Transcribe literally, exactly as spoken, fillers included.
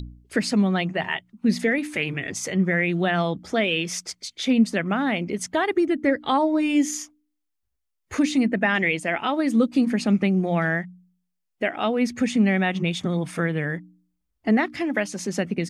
for someone like that, who's very famous and very well placed, to change their mind, it's got to be that they're always pushing at the boundaries. They're always looking for something more. They're always pushing their imagination a little further. And that kind of restlessness, I think, is